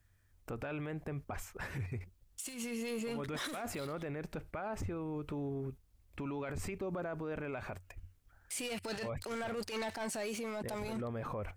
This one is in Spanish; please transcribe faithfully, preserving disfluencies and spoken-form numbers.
totalmente en paz. Sí, sí, sí, sí. Como tu espacio, ¿no? Tener tu espacio, tu, tu lugarcito para poder relajarte. Sí, después de oh, una rutina cansadísima también. Lo mejor.